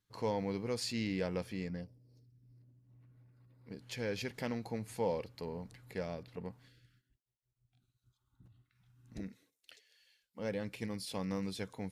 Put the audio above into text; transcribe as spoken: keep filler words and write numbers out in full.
Comodo, però sì, alla fine. Cioè, cercano un conforto più che altro. proprio. Mm. Magari anche, non so, andandosi a conf-